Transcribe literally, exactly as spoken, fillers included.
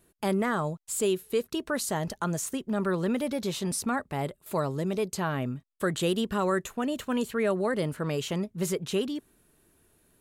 And now, save fifty percent on the Sleep Number Limited Edition Smart Bed for a limited time. For J D Power twenty twenty-three award information, visit J D